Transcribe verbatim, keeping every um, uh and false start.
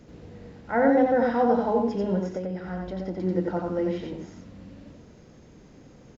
I remember how the whole team would stay behind just to do the calculations.